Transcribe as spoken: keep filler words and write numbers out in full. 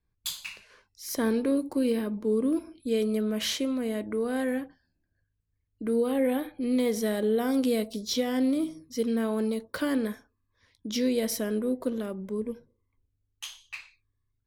Sanduku ya buluu yenye mashimo ya duara, duara nne za rangi ya kijani zinaonekana juu ya sanduku la buluu.